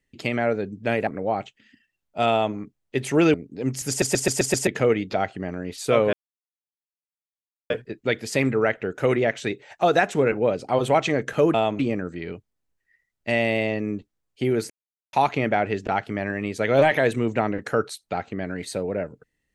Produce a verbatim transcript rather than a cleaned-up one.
came out of the night I'm going to watch. Um, it's really it's the Sister Cody documentary. So okay. it, like the same director, Cody actually. Oh, that's what it was. I was watching a Cody um, interview, and he was talking about his documentary, and he's like, "Well, that guy's moved on to Kurt's documentary, so whatever."